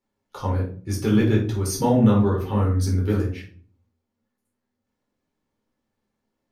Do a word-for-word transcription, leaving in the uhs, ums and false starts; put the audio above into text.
Comet is delivered to a small number of homes in the village.